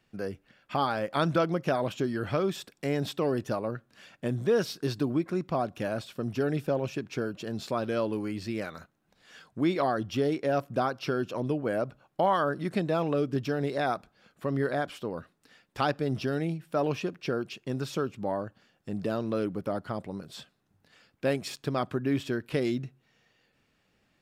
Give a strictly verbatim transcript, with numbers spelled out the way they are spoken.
Hi, I'm Doug McAllister, your host and storyteller, and this is the weekly podcast from Journey Fellowship Church in Slidell, Louisiana. We are j f dot church on the web, or you can download the Journey app from your app store. Type in Journey Fellowship Church in the search bar and download with our compliments. Thanks to my producer, Cade.